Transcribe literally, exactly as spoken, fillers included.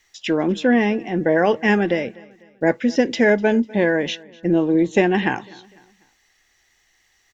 Jerome Serang and Beryl Amedee represent Terrebonne Parish in the Louisiana House.